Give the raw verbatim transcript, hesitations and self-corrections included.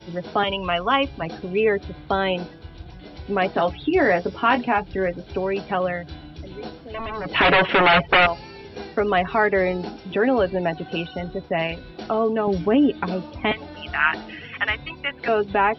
refining my life, my career, to find myself here as a podcaster, as a storyteller, and reclaiming the title for myself from my hard-earned journalism education to say, oh no, wait, I can be that. And I think this goes back